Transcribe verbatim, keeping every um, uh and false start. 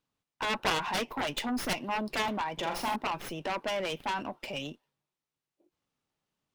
阿爸喺葵涌石安街買咗三百士多啤梨返屋企